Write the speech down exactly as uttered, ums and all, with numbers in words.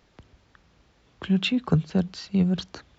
включи концерт зиверт